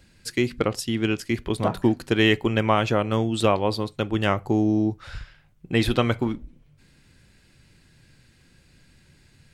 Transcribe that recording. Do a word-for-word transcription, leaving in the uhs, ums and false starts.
vědeckých prací, vědeckých poznatků, tak. který jako nemá žádnou závaznost nebo nějakou, nejsou tam jako